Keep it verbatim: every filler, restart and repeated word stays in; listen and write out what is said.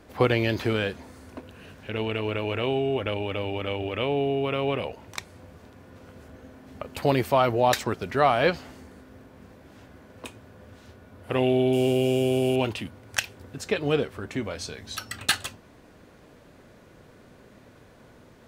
putting into it. About twenty-five watts worth of drive. One, two. It's getting with it for a two by six.